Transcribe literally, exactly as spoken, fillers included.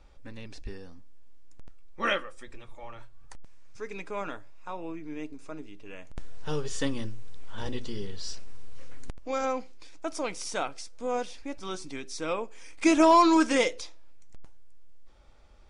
My name's Bill. Whatever, Freak in the Corner. Freak in the Corner, how will we be making fun of you today? I will be singing one hundred years. Well, that song sucks, but we have to listen to it, so get on with it!